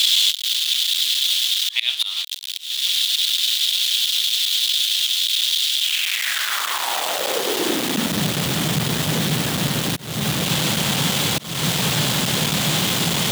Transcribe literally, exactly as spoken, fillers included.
Hay lắm hả?